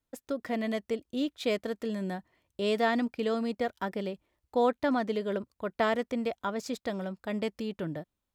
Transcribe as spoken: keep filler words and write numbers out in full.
പുരാവസ്തുഖനനത്തിൽ ഈ ക്ഷേത്രത്തിൽനിന്ന് ഏതാനും കിലോമീറ്റർ അകലെ കോട്ടമതിലുകളും കൊട്ടാരത്തിന്റെ അവശിഷ്ടങ്ങളും കണ്ടെത്തിയിട്ടുണ്ട്